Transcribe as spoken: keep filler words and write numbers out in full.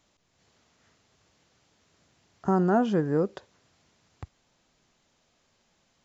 она живет